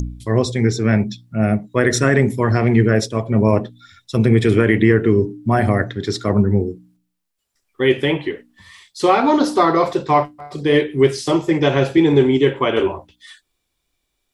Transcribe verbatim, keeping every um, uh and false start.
for hosting this event. Uh, quite exciting for having you guys talking about something which is very dear to my heart, which is carbon removal. Great, thank you. So I want to start off to talk today with something that has been in the media quite a lot.